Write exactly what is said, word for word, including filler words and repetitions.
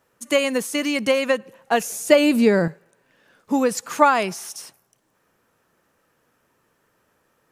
This day in the city of David, a Savior who is Christ.